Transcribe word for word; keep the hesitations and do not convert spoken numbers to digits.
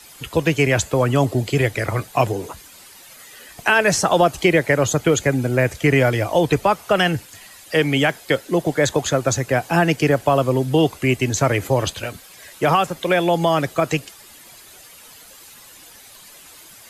kotikirjastoon jonkun kirjakerhon avulla. Äänessä ovat kirjakerhossa työskennelleet kirjailija Outi Pakkanen, Emmi Jäkkö Lukukeskukselta sekä äänikirjapalvelu BookBeatin Sari Forström. Ja haastattelujen lomaan Kati...